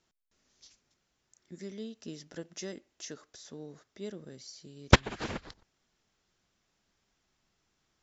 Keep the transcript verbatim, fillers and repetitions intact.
великий из бродячих псов первая серия